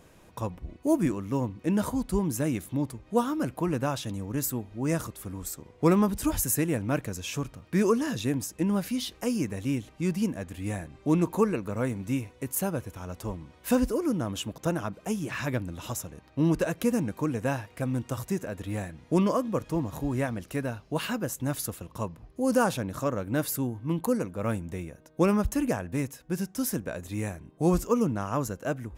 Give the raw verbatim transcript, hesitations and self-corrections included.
قبو، وبيقول لهم ان اخوه توم زيف موته وعمل كل ده عشان يورثه وياخد فلوسه. ولما بتروح سيسيليا لمركز الشرطه بيقول لها جيمس انه مفيش اي دليل يدين ادريان وان كل الجرايم دي اتثبتت على توم، فبتقول له انها مش مقتنعه باي حاجه من اللي حصلت ومتاكده ان كل ده كان من تخطيط ادريان، وانه اجبر توم اخوه يعمل كده وحبس نفسه في القبو، وده عشان يخرج نفسه من كل الجرايم ديت. ولما بترجع البيت بتتصل بادريان وبتقول له انها عاوزه تقابله